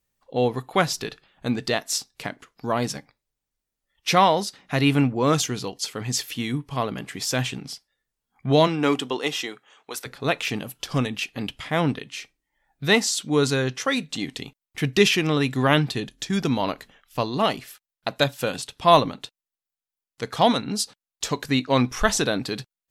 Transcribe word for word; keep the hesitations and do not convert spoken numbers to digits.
or requested, and the debts kept rising. Charles had even worse results from his few parliamentary sessions. One notable issue was the collection of tonnage and poundage. This was a trade duty traditionally granted to the monarch for life at their first parliament. The Commons took the unprecedented